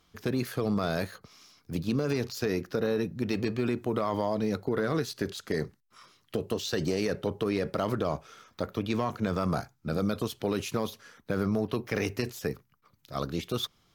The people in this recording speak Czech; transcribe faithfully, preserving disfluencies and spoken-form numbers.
v některých filmech vidíme věci, které kdyby byly podávány jako realisticky, toto se děje, toto je pravda, tak to divák neveme. Neveme to společnost, nevemou to kritici. Ale když to